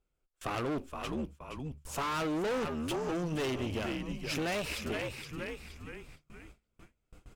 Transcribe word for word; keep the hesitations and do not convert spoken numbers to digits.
Fallo, Fallo, Fallo, Fallo, Tonlediger, schlecht, schlecht, schlecht, schlecht.